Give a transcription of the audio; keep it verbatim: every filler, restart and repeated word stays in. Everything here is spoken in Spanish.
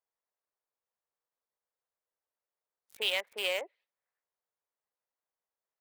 Sí, así es.